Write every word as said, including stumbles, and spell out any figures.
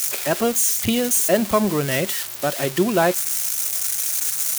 apples, pears and pomegranate, but I do like